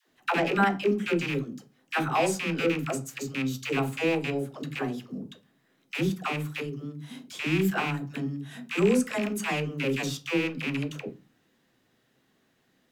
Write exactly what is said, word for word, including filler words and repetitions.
aber immer implodierend, nach außen irgendwas zwischen stiller Vorwurf und Gleichmut. Nicht aufregen, tief atmen, bloß keinem zeigen, welcher Sturm in mir tobt.